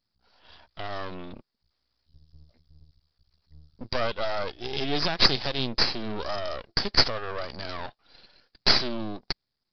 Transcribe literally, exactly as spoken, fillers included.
Um, but uh, it is actually heading to uh, Kickstarter right now to